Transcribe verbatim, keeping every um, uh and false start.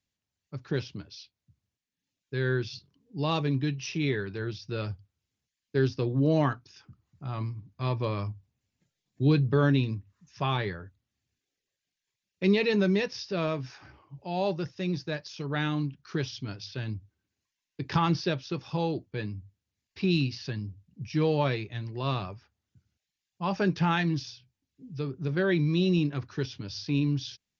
of Christmas. There's love and good cheer. There's the there's the warmth um, of a wood-burning fire. And yet in the midst of all the things that surround Christmas and the concepts of hope and peace and joy and love, oftentimes the, the very meaning of Christmas seems